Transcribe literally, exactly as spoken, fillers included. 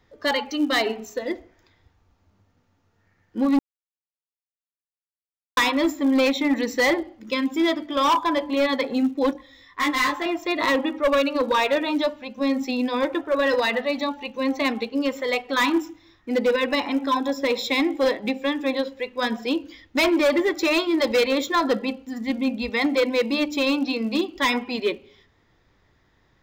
correcting by itself. Moving to final simulation result, you can see that the clock and the clear are the input, and as I said, I will be providing a wider range of frequency. In order to provide a wider range of frequency, I am taking a select lines in the divide by encounter section for different ranges of frequency. When there is a change in the variation of the bits visibly given, there may be a change in the time period.